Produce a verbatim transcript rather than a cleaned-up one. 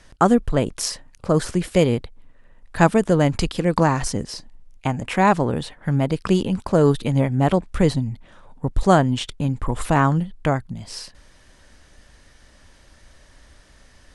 Other plates, closely fitted, covered the lenticular glasses, and the travelers, hermetically enclosed in their metal prison, were plunged in profound darkness.